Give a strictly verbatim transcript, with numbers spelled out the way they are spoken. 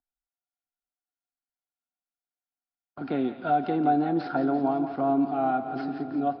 Okay, okay, my name is Hailong Wang from uh, Pacific North.